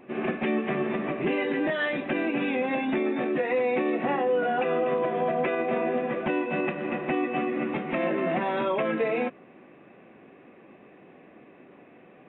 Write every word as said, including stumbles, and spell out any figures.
It's nice to hear you say hello. And how are they?